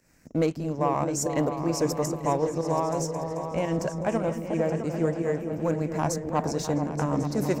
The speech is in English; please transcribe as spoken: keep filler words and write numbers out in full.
making laws, and the police are supposed to follow the laws. And I don't know if you guys, if you were here when we passed Proposition um, two fifty.